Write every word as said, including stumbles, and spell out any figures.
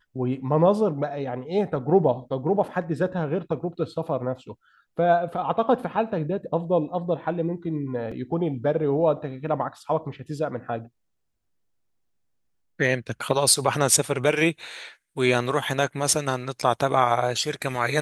ومناظر بقى، يعني ايه، تجربه تجربه في حد ذاتها غير تجربه السفر نفسه. ف- فاعتقد في حالتك ده افضل افضل حل ممكن يكون البري، وهو انت كده معاك اصحابك مش هتزهق من حاجه. فهمتك خلاص، يبقى احنا هنسافر بري، وهنروح هناك مثلا هنطلع تبع شركة معينة